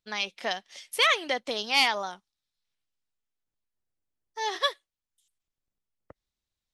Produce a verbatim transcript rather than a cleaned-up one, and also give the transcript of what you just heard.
na Ecam. Você ainda tem ela?